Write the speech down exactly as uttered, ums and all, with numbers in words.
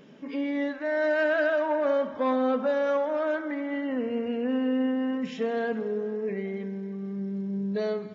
إِذَا وَقَبَ وَمِن شَرِّ النَّفَّاثَاتِ